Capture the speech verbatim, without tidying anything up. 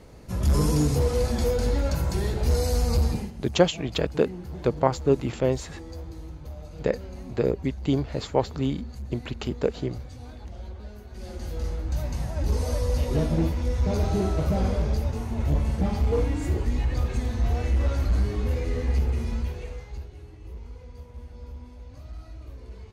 The judge rejected the pastor's defense that the victim has falsely implicated him.